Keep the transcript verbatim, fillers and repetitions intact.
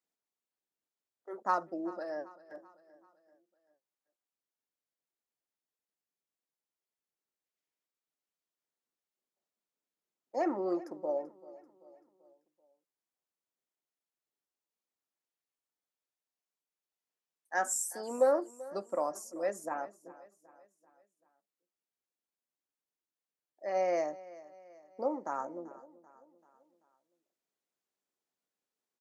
Um tabu, é. É muito bom. Acima do próximo, exato. É, não dá, não dá.